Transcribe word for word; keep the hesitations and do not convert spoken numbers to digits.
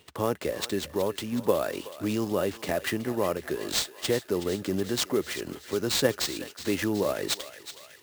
Podcast is brought to you by Real Life Captioned Eroticas. Check the link in the description for the sexy visualized